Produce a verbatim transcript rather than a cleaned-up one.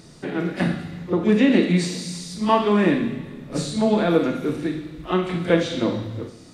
Um, but within it, you smuggle in a small element of the unconventional,